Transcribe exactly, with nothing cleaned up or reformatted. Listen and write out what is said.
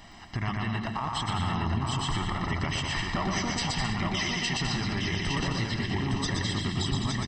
რამდენად აბსოლუტურად მსოფლიო პრაქტიკაში, გაუშვათ საფრანგეთში შესაძლებელია თუ არა დეციმალური უწესრიგობების